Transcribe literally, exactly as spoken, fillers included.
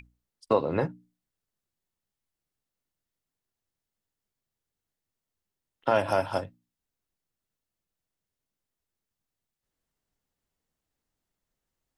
そうだね。はいはいはい。